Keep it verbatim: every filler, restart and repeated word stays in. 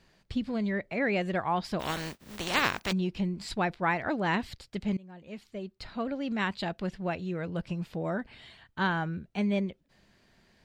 people in your area that are also on the app, and you can swipe right or left depending on if they totally match up with what you are looking for. Um, and then